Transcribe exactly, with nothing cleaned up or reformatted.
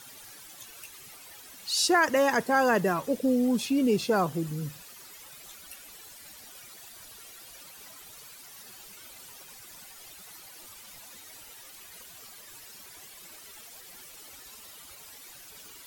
Sha ɗaya a tara da uku shi ne sha huɗu.